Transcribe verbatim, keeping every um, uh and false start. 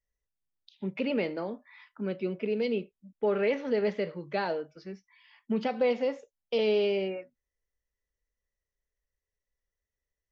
un crimen, ¿no? Cometió un crimen y por eso debe ser juzgado. Entonces, muchas veces, eh,